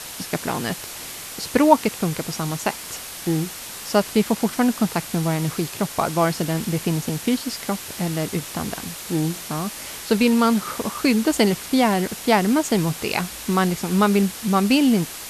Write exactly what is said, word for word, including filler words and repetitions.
planet. Språket funkar på samma sätt. Mm. Så att vi får fortfarande kontakt med våra energikroppar, vare sig den befinner sig i en fysisk kropp eller utan den. Mm. Ja. Så vill man skydda sig eller fjär, fjärma sig mot det, man, liksom, man, vill, man vill inte